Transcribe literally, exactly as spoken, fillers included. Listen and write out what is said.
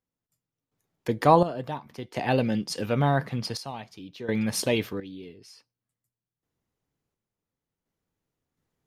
The gullah adapted to elements of American society during the slavery years.